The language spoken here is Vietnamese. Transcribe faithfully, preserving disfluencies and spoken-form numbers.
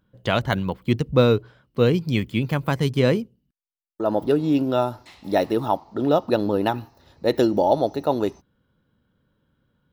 trở thành một YouTuber với nhiều chuyến khám phá thế giới. Là một giáo viên dạy tiểu học đứng lớp gần mười năm để từ bỏ một cái công việc